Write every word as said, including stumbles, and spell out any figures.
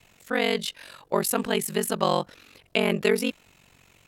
fridge or someplace visible. And there's even